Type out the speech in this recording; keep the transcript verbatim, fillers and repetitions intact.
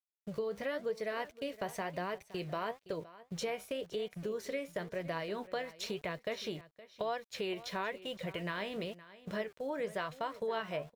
गोधरा गुजरात के फसादात के बाद तो जैसे एक दूसरे संप्रदायों पर छीटाकशी और छेड़छाड़ की घटनाएं में भरपूर इजाफा हुआ है।